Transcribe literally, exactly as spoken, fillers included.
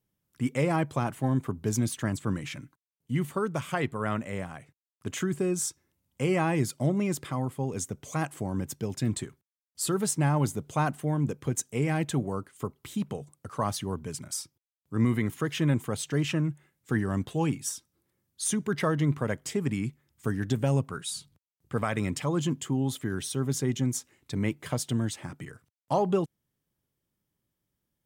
the A I platform for business transformation. You've heard the hype around A I. The truth is, A I is only as powerful as the platform it's built into. ServiceNow is the platform that puts A I to work for people across your business, removing friction and frustration for your employees, supercharging productivity for your developers, providing intelligent tools for your service agents to make customers happier. All built